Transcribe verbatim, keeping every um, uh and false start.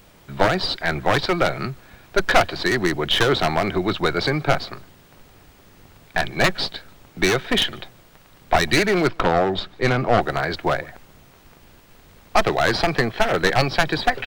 Voice and voice alone, the courtesy we would show someone who was with us in person. And next, be efficient by dealing with calls in an organized way. Otherwise, something thoroughly unsatisfactory